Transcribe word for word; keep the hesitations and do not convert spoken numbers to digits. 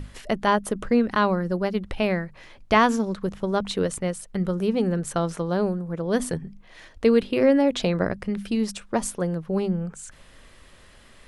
At that supreme hour the wedded pair, dazzled with voluptuousness and believing themselves alone, were to listen. They would hear in their chamber a confused rustling of wings.